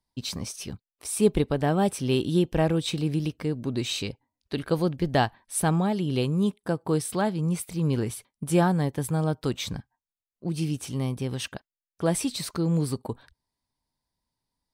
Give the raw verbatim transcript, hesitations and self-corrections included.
личностью. Все преподаватели ей пророчили великое будущее. Только вот беда, сама Лиля ни к какой славе не стремилась. Диана это знала точно. Удивительная девушка. Классическую музыку